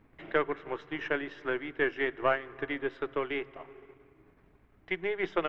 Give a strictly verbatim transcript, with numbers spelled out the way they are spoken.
Kakor smo slišali, slavite že dvaintrideseto leto. Ti dnevi so